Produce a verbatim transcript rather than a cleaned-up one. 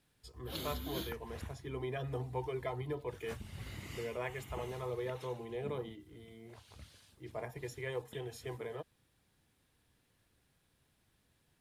Me estás, como te digo, me estás iluminando un poco el camino porque de verdad que esta mañana lo veía todo muy negro y, y, y parece que sí que hay opciones siempre, ¿no?